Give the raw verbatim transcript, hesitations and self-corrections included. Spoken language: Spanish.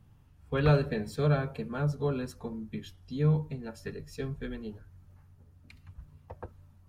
Fue la defensora que más goles convirtió en la selección femenina.